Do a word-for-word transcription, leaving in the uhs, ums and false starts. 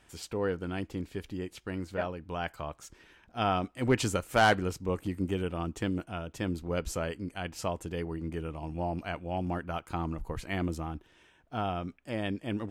the story of the nineteen fifty-eight Springs Valley yep. Blackhawks, um, which is a fabulous book. You can get it on Tim uh, Tim's website. And I saw today where you can get it on Wal- at walmart dot com and, of course, Amazon. Um, and, and